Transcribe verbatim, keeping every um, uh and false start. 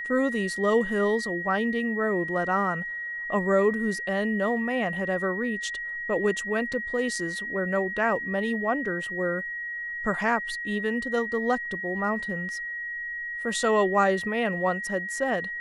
Through these low hills a winding road led on, a road whose end no man had ever reached, but which went to places where no doubt many wonders were, perhaps even to the Delectable Mountains. For so a wise man once had said,